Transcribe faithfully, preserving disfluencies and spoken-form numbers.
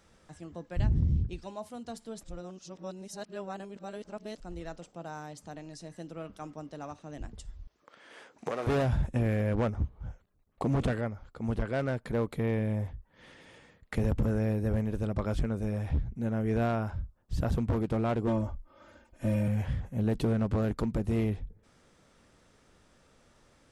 nación coopera. ¿Y cómo afrontas tú esto? Perdón, van a Bilbao y otra vez candidatos para estar en ese centro del campo ante la baja de Nacho? Buenos días. Eh, bueno, con muchas ganas, con muchas ganas. Creo que, que después de, de venir de las vacaciones de, de Navidad se hace un poquito largo eh, el hecho de no poder competir